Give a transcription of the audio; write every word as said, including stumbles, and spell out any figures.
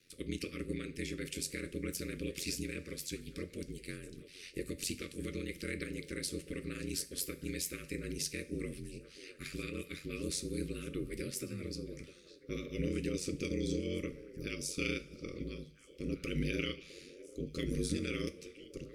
Odmítl argumenty, že by v České republice nebylo příznivé prostředí pro podnikání. Jako příklad uvedl některé daně, které jsou v porovnání s ostatními státy na nízké úrovni a chválil a chválil svou vládu. Viděl jste ten rozhovor? Ano, viděl jsem ten rozhovor. Já se na pana premiéra koukám hrozně nerad,